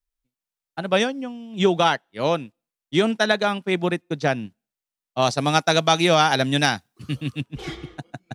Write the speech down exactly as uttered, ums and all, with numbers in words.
Ano ba yun? Yung yogurt. Yun. Yun talaga ang favorite ko dyan. Oh, sa mga taga Baguio ha, alam nyo na.